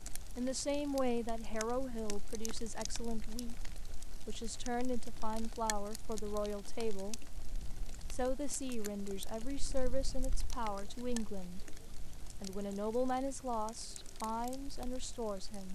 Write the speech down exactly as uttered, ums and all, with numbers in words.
In the same way that Harrow Hill produces excellent wheat, which is turned into fine flour for the royal table, so the sea renders every service in its power to England, and when a nobleman is lost, finds and restores him.